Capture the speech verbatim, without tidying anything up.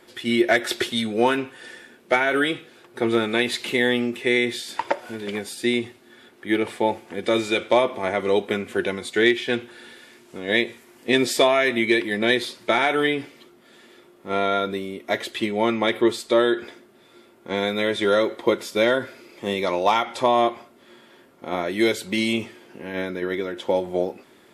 X P one battery. Comes in a nice carrying case, as you can see. Beautiful. It does zip up. I have it open for demonstration. Alright. Inside you get your nice battery, uh, the X P one micro start, and there's your outputs there. And you got a laptop, uh, U S B, and a regular twelve volt.